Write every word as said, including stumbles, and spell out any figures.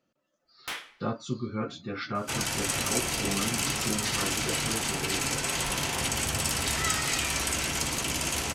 Dazu gehört der Status der Grauzonen beziehungsweise der Flottenwelt.